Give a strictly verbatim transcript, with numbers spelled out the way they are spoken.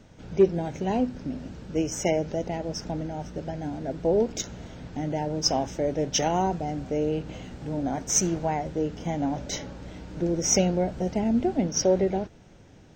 did not like me. They said that I was coming off the banana boat and I was offered a job, and they do not see why they cannot do the same work that I'm doing. So did I.